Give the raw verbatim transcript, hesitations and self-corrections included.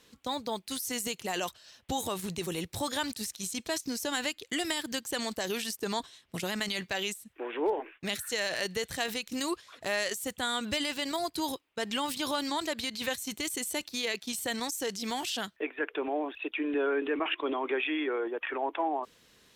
dans tous ses éclats. Alors, pour vous dévoiler le programme, tout ce qui s'y passe, nous sommes avec le maire d'Auxerre-Montaru, justement. Bonjour Emmanuel Paris. Bonjour. Merci euh, d'être avec nous. Euh, c'est un bel événement autour bah, de l'environnement, de la biodiversité. C'est ça qui, euh, qui s'annonce dimanche. Exactement. C'est une, une démarche qu'on a engagée euh, il y a très longtemps.